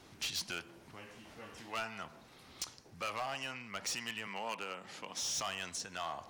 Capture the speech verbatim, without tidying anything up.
which is the twenty twenty-one Bavarian Maximilian Order for Science and Art.